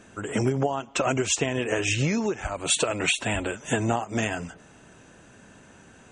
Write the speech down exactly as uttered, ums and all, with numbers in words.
And we want to understand it as you would have us to understand it, and not man.